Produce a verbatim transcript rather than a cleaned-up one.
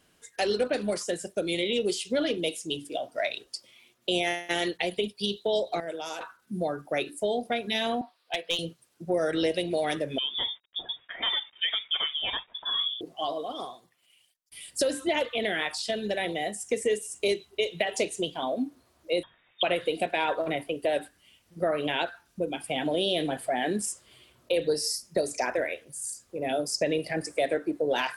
a little bit more sense of community, which really makes me feel great. And I think people are a lot more grateful right now. I think we're living more in the moment all along. So it's that interaction that I miss, because it's it, it that takes me home. It's what I think about when I think of growing up with my family and my friends. It was those gatherings, you know, spending time together, people laughing,